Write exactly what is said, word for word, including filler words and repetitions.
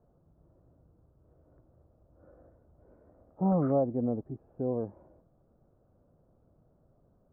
Oh, I'm glad to get another piece of silver.